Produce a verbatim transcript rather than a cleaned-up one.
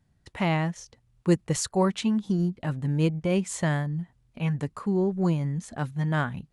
passed, with the scorching heat of the midday sun and the cool winds of the night.